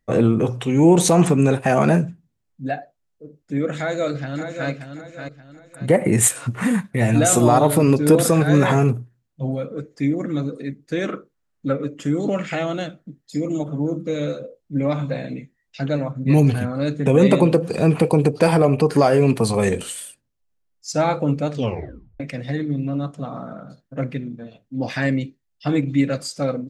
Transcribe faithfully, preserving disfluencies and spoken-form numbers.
ال- الطيور صنف من الحيوانات. لا، الطيور حاجة والحيوانات حاجة. جائز. يعني لا، بس اللي ما هو اعرفه ان الطير الطيور صنف من حاجة. الحيوانات. هو الطيور ل- الطير، لو الطيور والحيوانات، الطيور المفروض آه، لوحدها يعني، حاجة لوحدها. ممكن. الحيوانات طب انت كنت الباقية. بت... انت كنت بتحلم تطلع ايه وانت صغير؟ ساعة كنت أطلع، كان حلمي إن أنا أطلع راجل محامي، محامي كبير، هتستغرب.